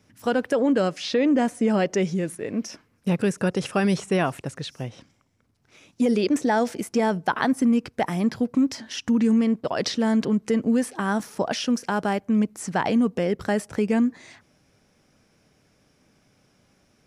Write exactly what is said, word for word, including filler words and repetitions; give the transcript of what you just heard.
Frau Doktor Ohndorf, schön, dass Sie heute hier sind. Ja, grüß Gott, ich freue mich sehr auf das Gespräch. Ihr Lebenslauf ist ja wahnsinnig beeindruckend. Studium in Deutschland und den U S A, Forschungsarbeiten mit zwei Nobelpreisträgern.